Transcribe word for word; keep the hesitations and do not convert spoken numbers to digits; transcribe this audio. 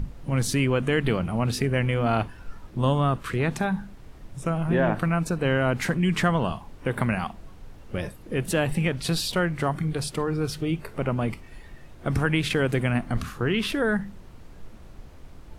I want to see what they're doing. I want to see their new uh, Loma Prieta. Is that how yeah. you pronounce it? Their uh, tr- new tremolo. They're coming out with. It's. I think it just started dropping to stores this week, but I'm like, I'm pretty sure they're gonna. I'm pretty sure